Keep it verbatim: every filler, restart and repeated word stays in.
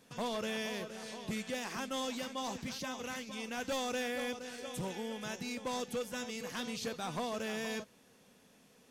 آره دیگه حنای ماه پیشم رنگی نداره، تو اومدی با تو زمین همیشه بهاره.